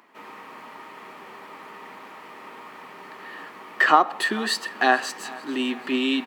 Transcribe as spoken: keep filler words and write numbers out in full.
Captust est libi